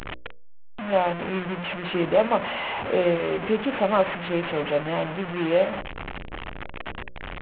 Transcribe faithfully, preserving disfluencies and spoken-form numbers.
Yani ilginç bir şeydi ama e, peki sana asıl şeyi soracağım. Yani diziye